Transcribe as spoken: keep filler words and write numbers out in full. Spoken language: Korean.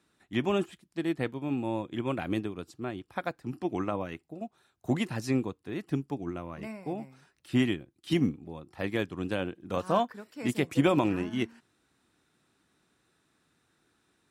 일본 음식들이 대부분 뭐 일본 라면도 그렇지만 이 파가 듬뿍 올라와 있고 고기 다진 것들이 듬뿍 올라와 있고 네. 길, 김, 뭐 달걀 노른자를 넣어서 아, 이렇게 비벼 먹는 이